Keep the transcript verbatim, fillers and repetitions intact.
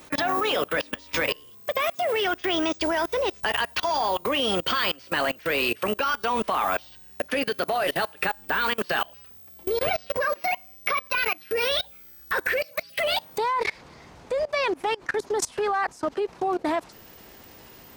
There's a real Christmas tree. But that's a real tree, Mister Wilson. It's a, a tall, green, pine-smelling tree from God's own forest. A tree that the boys helped to cut down himself. Mister Wilson? Cut down a tree? A Christmas tree? Dad, didn't they invent Christmas tree lots so people won't have to